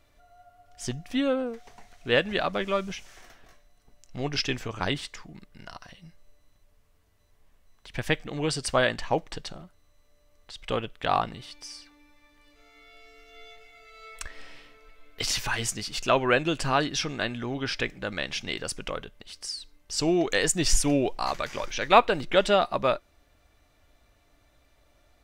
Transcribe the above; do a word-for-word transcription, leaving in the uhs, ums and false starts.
Sind wir... Werden wir abergläubisch? Monde stehen für Reichtum. Nein. Die perfekten Umrisse zweier Enthaupteter. Das bedeutet gar nichts. Ich weiß nicht. Ich glaube, Randall Tarly ist schon ein logisch denkender Mensch. Nee, das bedeutet nichts. So, er ist nicht so abergläubisch. Er glaubt an die Götter, aber